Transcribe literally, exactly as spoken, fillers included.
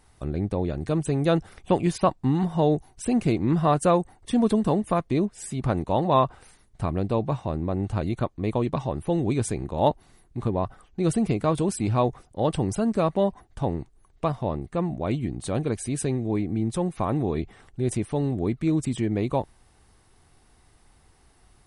領導人金正恩六月十五號星期五下晝，川普總統發表視頻講話，談論到北韓問題以及美國與北韓峰會嘅成果。咁佢話呢個星期較早時候，我從新加坡同北韓金委員長嘅歷史性會面中返回，呢一次峰會標誌住美國